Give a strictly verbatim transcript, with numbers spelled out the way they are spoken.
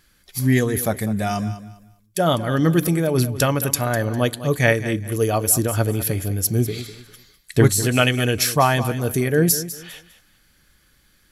It's really, really fucking dumb. dumb. Dumb. I remember thinking that was dumb at the time. And I'm like, okay, they really obviously don't have any faith in this movie. They're, they're not even going to try and put it in the theaters.